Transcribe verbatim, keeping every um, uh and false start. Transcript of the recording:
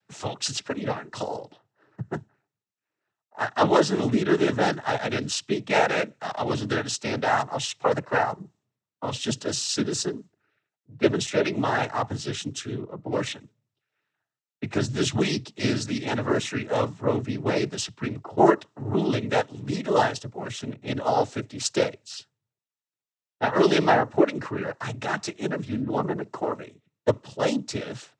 folks, it's pretty darn cold. I, I wasn't a leader of the event. I, I didn't speak at it. I wasn't there to stand out. I was just part of the crowd. I was just a citizen demonstrating my opposition to abortion. Because this week is the anniversary of Roe v. Wade, the Supreme Court ruling that legalized abortion in all fifty states. Now, early in my reporting career, I got to interview Norma McCorvey, the plaintiff